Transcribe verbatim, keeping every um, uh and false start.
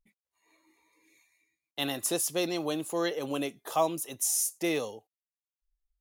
and anticipating and waiting for it, and when it comes, it's still